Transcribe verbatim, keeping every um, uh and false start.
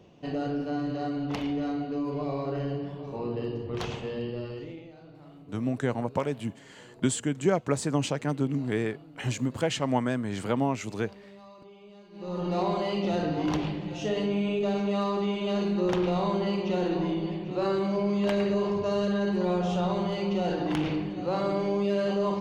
De mon cœur, on va parler du, de ce que Dieu a placé dans chacun de nous. Et je me prêche à moi-même et je, vraiment, je voudrais...